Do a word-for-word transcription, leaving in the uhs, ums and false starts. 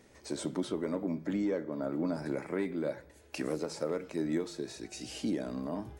Se supuso que no cumplía con algunas de las reglas que vaya a saber qué dioses exigían, ¿no?